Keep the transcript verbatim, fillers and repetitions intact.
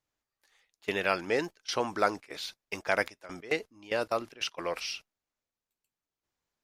Generalment són blanques, encara que també n'hi ha d'altres colors.